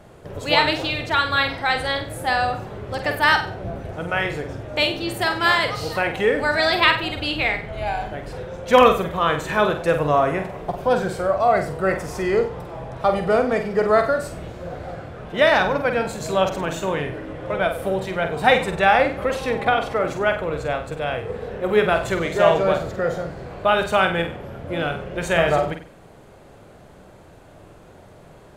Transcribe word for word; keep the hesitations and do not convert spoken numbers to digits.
We have a huge online presence, so look us up. Amazing. Thank you so much. Well, thank you. We're really happy to be here. Yeah. Thanks. Jonathan Pines, how the devil are you? A pleasure, sir. Always great to see you. How have you been? Making good records? Yeah, what have I done since the last time I saw you? What about forty records? Hey, today, Christian Castro's record is out today. It'll be about two weeks old. Congratulations, Christian. By the time it, you know, this airs, it'll be